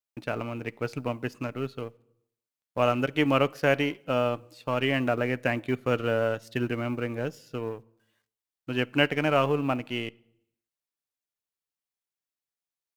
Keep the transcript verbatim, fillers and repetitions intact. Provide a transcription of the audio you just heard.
చాలామంది రిక్వెస్ట్‌లు పంపిస్తున్నారు. సో, వాళ్ళందరికీ మరొకసారి ఆహ్, సారీ అండ్ అలాగే thank you for still remembering us. So, నువ్వు చెప్పినట్టుగానే రాహుల్ మనకి